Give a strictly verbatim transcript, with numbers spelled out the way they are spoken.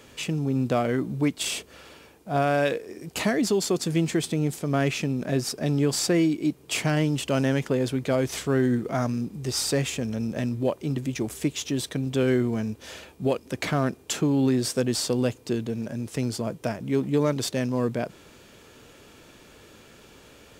window, which uh, carries all sorts of interesting information, as and you'll see it change dynamically as we go through um, this session, and, and what individual fixtures can do, and what the current tool is that is selected, and, and things like that. You'll, you'll understand more about